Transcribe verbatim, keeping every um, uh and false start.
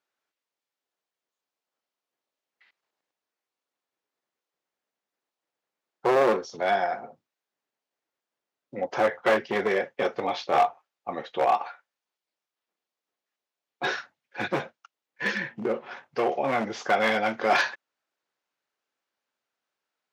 そうですね。もう体育会系でやってました、アメフトは。どどうなんですかね、なんか